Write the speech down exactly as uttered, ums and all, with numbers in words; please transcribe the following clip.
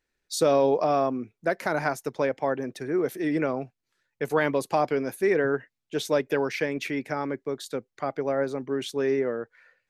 So um, that kind of has to play a part into too. If, you know, if Rambo's popular in the theater, just like there were Shang-Chi comic books to popularize on Bruce Lee, or